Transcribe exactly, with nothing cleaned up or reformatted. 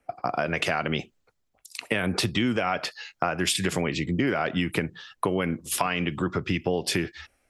an academy. And to do that, uh, there's two different ways you can do that. You can go and find a group of people to